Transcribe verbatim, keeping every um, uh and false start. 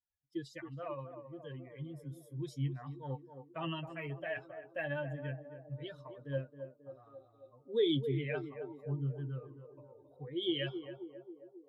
就想到有的原因是熟悉，然后当然它也带带来了这个美好的呃味觉也好，或者这个回忆也好。